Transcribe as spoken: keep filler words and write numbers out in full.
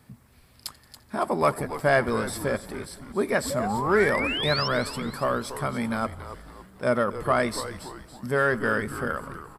Have a look at Fabulous fifties. We got some real interesting cars coming up that are priced very, very fairly.